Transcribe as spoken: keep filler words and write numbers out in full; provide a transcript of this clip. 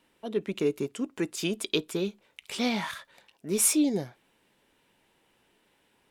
depuis qu'elle était toute petite, était claire. Dessine.